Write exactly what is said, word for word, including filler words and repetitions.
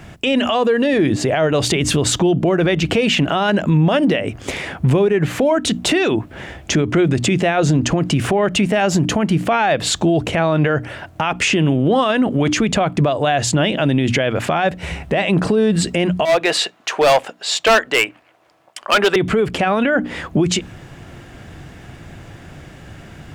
In other news, the Iredell Statesville School Board of Education on Monday voted four to two to approve the two thousand twenty-four two thousand twenty-five school calendar option one, which we talked about last night on the News Drive at five. That includes an August twelfth start date. Under the approved calendar, which